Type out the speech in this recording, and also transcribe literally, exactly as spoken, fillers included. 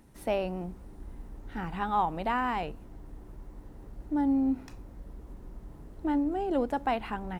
เซ็งหาทางออกไม่ได้มันมันไม่รู้จะไปทางไหน